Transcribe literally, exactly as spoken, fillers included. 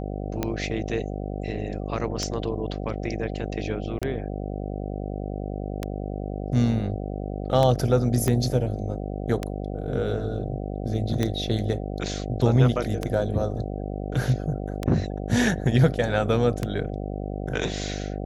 bu şeyde e, arabasına doğru otoparkta giderken tecavüze uğruyor ya. Hmm. Aa hatırladım, bir zenci tarafından. Yok. Ee, zenci değil, şeyle. Dominikliydi galiba. Yok yani adamı hatırlıyorum.